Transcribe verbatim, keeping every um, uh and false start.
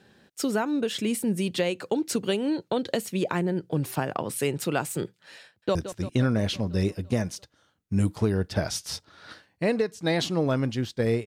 Zusammen beschließen sie, Jake umzubringen und es wie einen Unfall aussehen zu lassen. It's the International Day Against Nuclear Tests. And it's National Lemon Juice Day